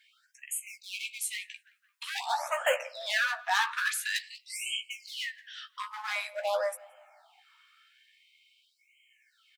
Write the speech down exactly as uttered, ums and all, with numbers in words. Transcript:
Also, like, you're a bad person. On the way when I was